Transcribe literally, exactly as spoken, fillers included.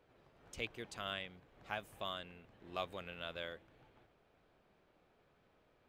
Take your time, have fun, love one another.